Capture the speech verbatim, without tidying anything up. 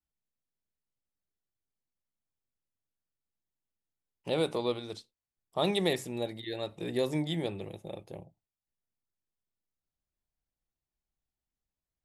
Evet, olabilir. Hangi mevsimler giyiyorsun hatta? Yazın giymiyordur mesela, atıyorum.